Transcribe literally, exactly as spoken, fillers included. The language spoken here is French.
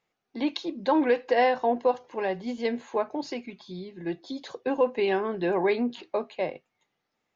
L'équipe d'Angleterre remporte pour la dixième fois consécutive le titre européen de rink hockey.